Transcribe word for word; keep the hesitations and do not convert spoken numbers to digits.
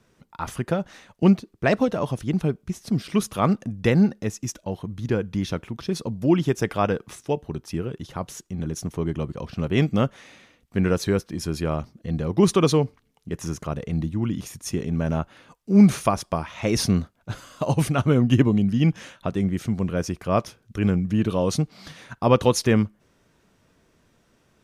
Afrika. Und bleib heute auch auf jeden Fall bis zum Schluss dran, denn es ist auch wieder Deja Klugschiss, obwohl ich jetzt ja gerade vorproduziere. Ich habe es in der letzten Folge, glaube ich, auch schon erwähnt. Ne? Wenn du das hörst, ist es ja Ende August oder so. Jetzt ist es gerade Ende Juli. Ich sitze hier in meiner unfassbar heißen Aufnahmeumgebung in Wien. Hat irgendwie fünfunddreißig Grad drinnen wie draußen. Aber trotzdem